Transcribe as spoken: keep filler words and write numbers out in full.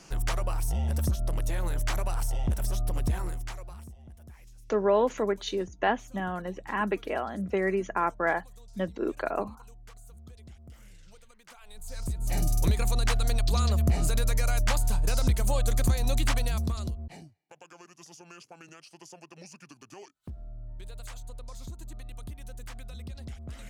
The role for which she is best known is Abigail in Verdi's opera Nabucco.